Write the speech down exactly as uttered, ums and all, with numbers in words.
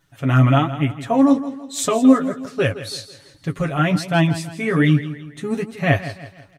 phenomena, a total solar eclipse, to put Einstein's theory to the test.